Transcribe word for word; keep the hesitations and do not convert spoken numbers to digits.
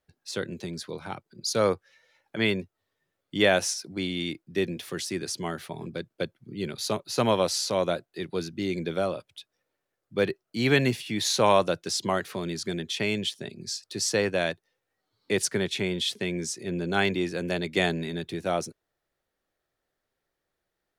certain things will happen. So, I mean, yes, we didn't foresee the smartphone, but but you know, so, some of us saw that it was being developed. But even if you saw that the smartphone is going to change things, to say that it's going to change things in the nineties and then again in the two thousands,